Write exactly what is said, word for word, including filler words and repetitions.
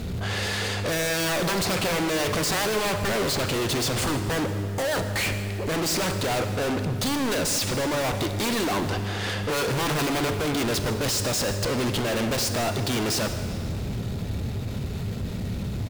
Eh, de snackar om konserter var på, de snackar givetvis om fotboll och de snackar om Guinness, för de har varit i Irland. Eh, hur håller man upp en Guinness på bästa sätt och vilken är den bästa Guinnessen?